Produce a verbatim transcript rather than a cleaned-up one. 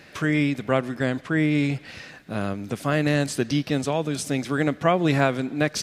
Prix, the Broadway Grand Prix, um, the finance, the deacons, all those things. We're going to probably have next